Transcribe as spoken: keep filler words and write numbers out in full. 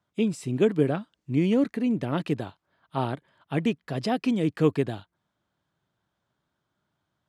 ᱤᱧ ᱥᱤᱸᱜᱟᱹᱲ ᱵᱮᱲᱟ ᱱᱤᱭᱩᱼᱤᱭᱚᱨᱠ ᱨᱤᱧ ᱫᱟᱬᱟ ᱠᱮᱫᱟ ᱟᱨ ᱟᱹᱰᱤ ᱠᱟᱡᱟᱠ ᱤᱧ ᱟᱹᱭᱠᱟᱹᱣ ᱠᱮᱫᱟ ᱾